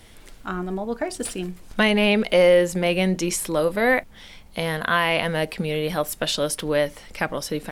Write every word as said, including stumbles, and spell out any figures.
on the mobile crisis team. My name is Megan D. Slover, and I am a community health specialist with Capital City